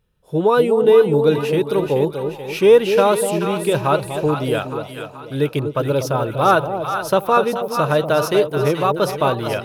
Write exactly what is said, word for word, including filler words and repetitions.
हुमायूँ ने मुगल क्षेत्रों को शेर शाह सूरी के हाथ खो दिया, लेकिन पंद्रह साल बाद सफ़ाविद सहायता से उन्हें वापस पा लिया।